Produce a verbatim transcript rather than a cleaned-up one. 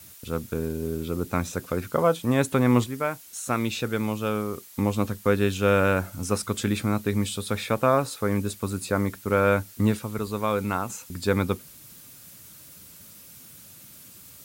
żeby, żeby tam się zakwalifikować. Nie jest to niemożliwe. Sami siebie może można tak powiedzieć, że zaskoczyliśmy na tych mistrzostwach świata swoimi dyspozycjami, które nie faworyzowały nas, gdzie my do